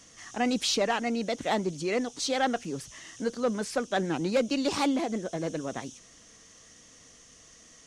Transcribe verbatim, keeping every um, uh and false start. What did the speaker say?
راني في الشارع، راني بات عند الجيران وقشيره مقيوس. نطلب من السلطه المعنيه دير لي حل لهذا هذا الوضعيه.